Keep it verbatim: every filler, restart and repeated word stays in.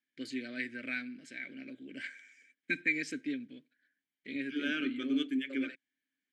dos gigabytes de RAM, o sea, una locura. En ese tiempo. En ese claro, tiempo cuando yo, uno tenía que bajar